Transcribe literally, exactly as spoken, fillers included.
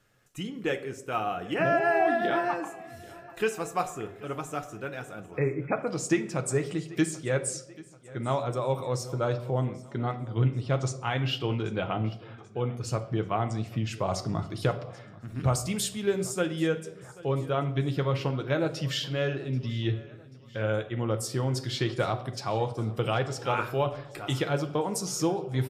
Steam Deck ist da. Yes! Oh, ja. Chris, was machst du? Oder was sagst du? Dein erster Eindruck. Ey, ich hatte das Ding tatsächlich bis jetzt, genau, also auch aus vielleicht vorhin genannten Gründen, ich hatte es eine Stunde in der Hand und das hat mir wahnsinnig viel Spaß gemacht. Ich habe ein paar Steam-Spiele installiert und dann bin ich aber schon relativ schnell in die äh, Emulationsgeschichte abgetaucht und bereite es gerade vor. Ich, also bei uns ist es so, wir